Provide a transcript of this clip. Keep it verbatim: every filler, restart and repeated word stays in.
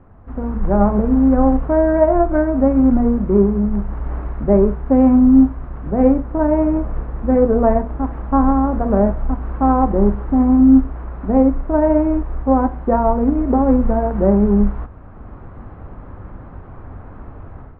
So jolly, oh, wherever they may be, they sing, they play, they laugh, ha ha, they laugh, ha ha, they sing, they play, what jolly boys are they.